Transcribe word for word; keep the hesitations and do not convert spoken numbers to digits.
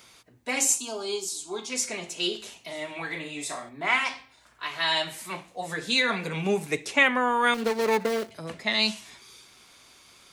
The best deal is we're just going to take and we're going to use our mat. I have over here, I'm going to move the camera around a little bit, okay?